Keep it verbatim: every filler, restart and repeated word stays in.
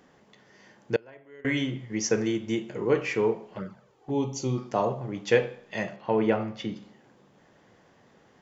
The library recently did a roadshow on Hu Tsu Tau Richard and Owyang Chi.